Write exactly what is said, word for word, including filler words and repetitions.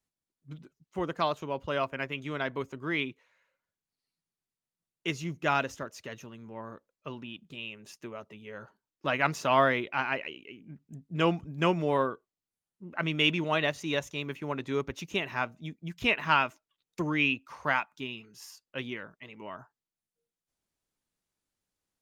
for the college football playoff, and I think you and I both agree, is you've got to start scheduling more elite games throughout the year. Like, I'm sorry, I, I no no more. I mean, maybe one F C S game if you want to do it, but you can't have you you can't have three crap games a year anymore.